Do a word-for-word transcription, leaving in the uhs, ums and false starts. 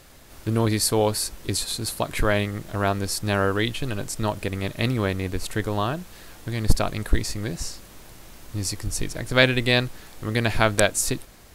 The noisy source is just fluctuating around this narrow region and it's not getting it anywhere near this trigger line. We're going to start increasing this. And as you can see, it's activated again, and we're going to have that sit